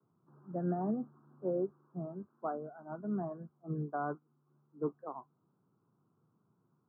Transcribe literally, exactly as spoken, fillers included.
The man ate him while another man in dark looked on.